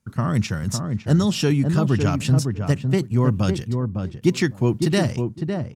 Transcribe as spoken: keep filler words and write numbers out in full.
for car insurance, car insurance, and they'll show you and coverage show you options coverage that fit your, that budget. fit your budget. Get your quote Get today. Your quote today.